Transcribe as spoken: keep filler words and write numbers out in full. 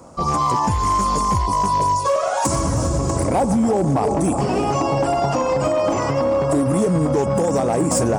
Radio Matí, cubriendo toda la isla